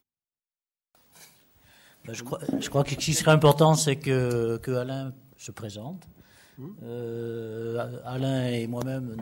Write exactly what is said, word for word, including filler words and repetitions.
Ben, je crois, je crois que ce qui serait important, c'est que, que Alain se présente. Mmh. Euh, Alain et moi-même